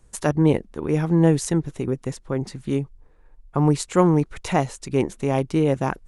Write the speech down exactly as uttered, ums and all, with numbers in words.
must admit that we have no sympathy with this point of view, and we strongly protest against the idea that